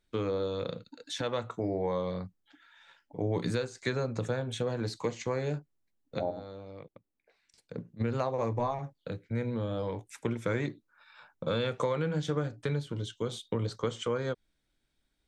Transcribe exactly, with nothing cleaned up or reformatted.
شبك و... وإزاز كده، أنت فاهم، شبه الاسكواش شوية. اه. آه، بنلعب أربعة اتنين آه، في كل فريق. آه، قوانينها شبه التنس والسكواش والسكواش شوية.